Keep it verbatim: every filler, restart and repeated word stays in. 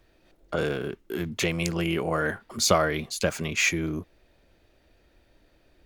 uh, uh, Jamie Lee, or I'm sorry, Stephanie Shu.